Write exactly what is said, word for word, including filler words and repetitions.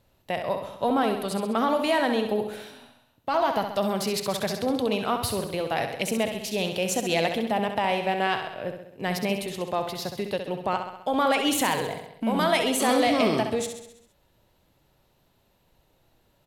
oma juttunsa, mutta mä haluan vielä niinku palata tuohon siis, koska se tuntuu niin absurdilta, että esimerkiksi Jenkeissä vieläkin tänä päivänä näissä neitsyyslupauksissa tytöt lupaa omalle isälle, mm. omalle isälle, mm-hmm. että pyst-